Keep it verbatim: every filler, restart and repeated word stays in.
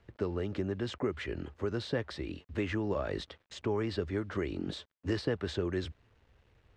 the link in the description for the sexy, visualized stories of your dreams. This episode is